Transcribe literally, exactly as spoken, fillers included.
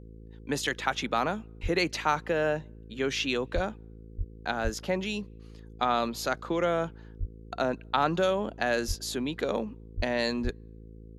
Mister Tachibana, Hidetaka Yoshioka as Kenji, um, Sakura uh, Ando as Sumiko, and